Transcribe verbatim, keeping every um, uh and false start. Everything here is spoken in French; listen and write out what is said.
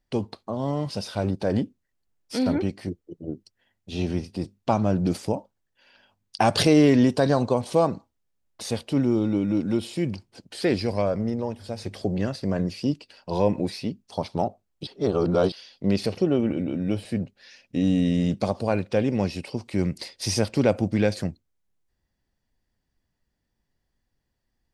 Top un, ça sera l'Italie. C'est un Mhm. pays que euh, j'ai visité pas mal de fois. Après, l'Italie, encore une fois, surtout le, le, le, le sud, tu sais, genre euh, Milan et tout ça, c'est trop bien, c'est magnifique. Rome aussi, franchement. Et, euh, là, mais surtout le, le, le- le sud. Et par rapport à l'Italie, moi, je trouve que c'est surtout la population.